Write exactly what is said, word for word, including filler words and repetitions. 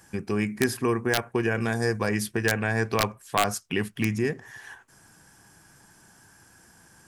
तो इक्कीस फ्लोर पे आपको जाना है, बाईस पे जाना है, तो आप फास्ट लिफ्ट लीजिए।